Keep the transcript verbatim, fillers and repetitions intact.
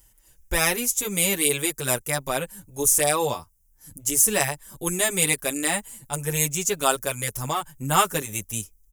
Paris च में railway क्लर्कै पर गुस्सै होआ जिसलै उ'न्नै मेरे कन्नै अंग्रेजी च गल्ल करने थमां नांह् करी दित्ती।